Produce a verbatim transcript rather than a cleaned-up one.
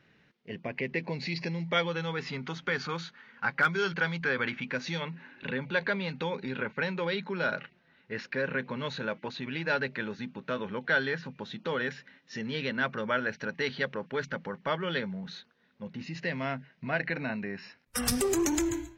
El paquete consiste en un pago de novecientos pesos a cambio del trámite de verificación, reemplacamiento y refrendo vehicular. Esquer reconoce la posibilidad de que los diputados locales opositores se nieguen a aprobar la estrategia propuesta por Pablo Lemus. Notisistema, Marc Hernández.